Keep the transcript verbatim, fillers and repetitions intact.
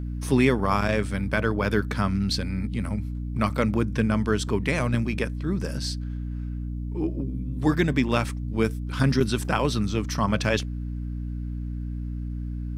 fully arrive and better weather comes and, you know, knock on wood, the numbers go down and we get through this, we're going to be left with hundreds of thousands of traumatized